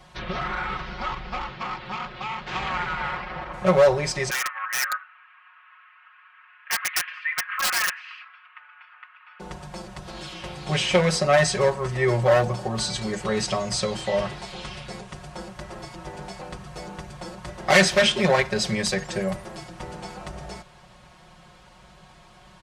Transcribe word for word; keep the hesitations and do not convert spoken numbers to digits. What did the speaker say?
Oh well, at least he's... which show us a nice overview of all the courses we've raced on so far. I especially like this music too.